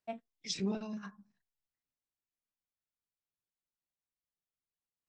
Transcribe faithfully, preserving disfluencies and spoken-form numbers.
Je vois.